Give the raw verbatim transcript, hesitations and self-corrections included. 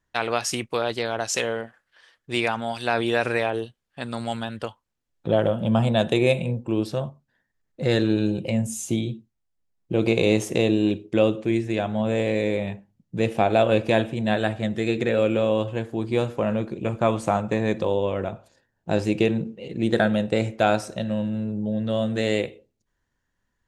algo así pueda llegar a ser, digamos, la vida real en un momento. Claro, imagínate que incluso el en sí, lo que es el plot twist, digamos, de, de Fallout es que al final la gente que creó los refugios fueron lo que- los causantes de todo, ¿verdad? Así que eh, literalmente estás en un mundo donde